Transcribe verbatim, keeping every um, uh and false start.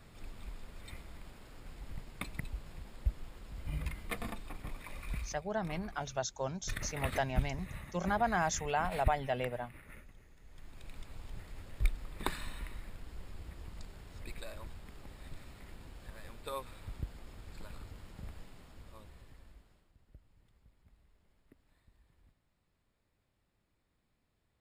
Segurament els vascons, simultàniament, tornaven a assolar la vall de l'Ebre.